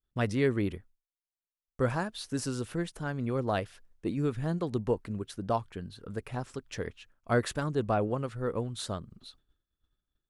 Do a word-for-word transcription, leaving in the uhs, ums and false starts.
My dear reader, perhaps this is the first time in your life that you have handled a book in which the doctrines of the Catholic Church are expounded by one of her own sons.